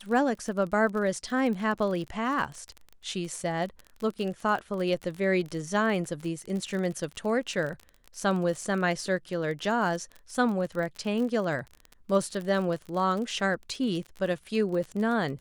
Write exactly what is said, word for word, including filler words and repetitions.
"Relics of a barbarous time happily past," she said, looking thoughtfully at the varied designs of these instruments of torture, some with semicircular jaws, some with rectangular, most of them with long, sharp teeth, but a few with none,